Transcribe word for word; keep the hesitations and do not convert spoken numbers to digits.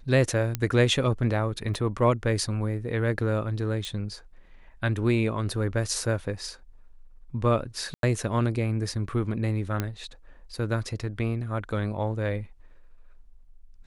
Later, the glacier opened out into a broad basin with irregular undulations, and we onto a better surface. But later on again this improvement nearly vanished, so that it had been hard going all day.